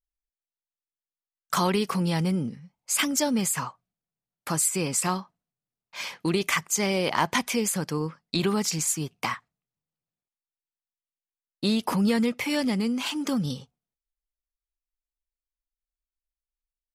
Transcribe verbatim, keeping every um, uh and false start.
거리 공연은 상점에서, 버스에서, 우리 각자의 아파트에서도 이루어질 수 있다. 이 공연을 표현하는 행동이